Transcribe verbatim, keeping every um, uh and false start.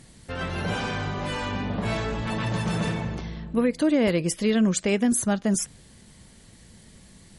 Во Викторија е регистриран уште еден смртен